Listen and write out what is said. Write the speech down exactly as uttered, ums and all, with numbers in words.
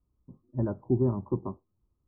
Elle a trouvé un copain.